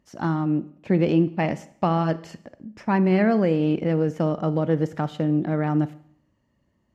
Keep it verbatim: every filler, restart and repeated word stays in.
um, through the inquest, but primarily there was a, a lot of discussion around the